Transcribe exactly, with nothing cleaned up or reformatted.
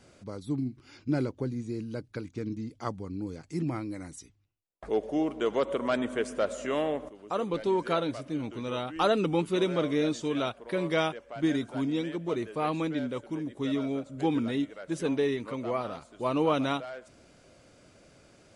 Bazum na lakwalize lakkal kendi abonno ya irma hangana se. Au cours de votre manifestation, aran bato karan sitin hunkunara aran da bon fere margayen sola kanga bere kuniyan gabore fahamandin da kurmu koyengo gomnai da sanda yankan gwara wano wana